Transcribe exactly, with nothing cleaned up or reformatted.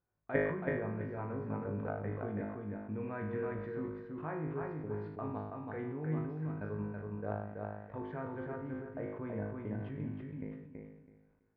ꯑꯩꯈꯣꯏꯅ ꯌꯥꯝꯅ ꯁꯥꯟꯅꯕ ꯃꯇꯝꯗ ꯑꯩꯈꯣꯏꯅ ꯅꯨꯡꯉꯥꯏꯖꯔꯁꯨ ꯍꯥꯏꯔꯤꯕ ꯁ꯭ꯄꯣꯔꯠꯁ ꯑꯃ ꯀꯩꯅꯣꯝꯃ ꯁꯥꯟꯅꯕ ꯃꯇꯝꯗ ꯊꯧꯁꯥꯗ꯭ꯔꯕꯗꯤ ꯑꯩꯈꯣꯏꯅ ꯏꯟꯖꯨꯔꯤ